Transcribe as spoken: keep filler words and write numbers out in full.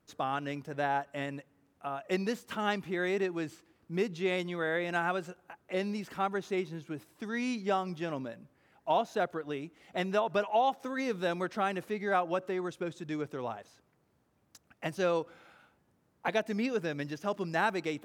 responding to that. And uh, in this time period, it was mid-January, and I was in these conversations with three young gentlemen, all separately, and but all three of them were trying to figure out what they were supposed to do with their lives. And so I got to meet with them and just help them navigate